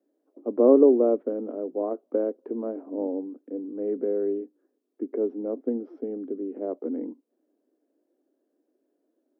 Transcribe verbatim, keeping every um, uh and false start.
About eleven, I walked back to my home in Mayberry because nothing seemed to be happening.